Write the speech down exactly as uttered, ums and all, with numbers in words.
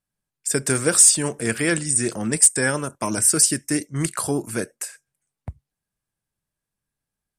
Cette version est réalisée en externe par la société Microvet.